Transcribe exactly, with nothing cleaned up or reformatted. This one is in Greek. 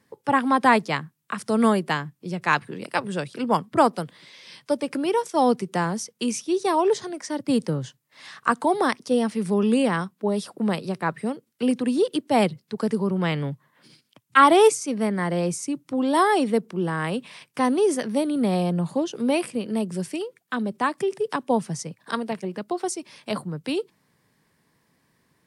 πραγματάκια αυτονόητα για κάποιους, για κάποιους όχι. Λοιπόν, πρώτον, το τεκμήριο αθωότητας ισχύει για όλους ανεξαρτήτως. Ακόμα και η αμφιβολία που έχουμε για κάποιον λειτουργεί υπέρ του κατηγορουμένου. Αρέσει δεν αρέσει, πουλάει δεν πουλάει, κανείς δεν είναι ένοχος μέχρι να εκδοθεί αμετάκλητη απόφαση. Αμετάκλητη απόφαση έχουμε πει